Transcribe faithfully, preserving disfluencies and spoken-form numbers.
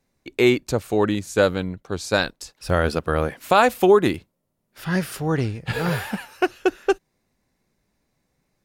eight to forty-seven percent. Sorry, I was up early. five forty. five forty.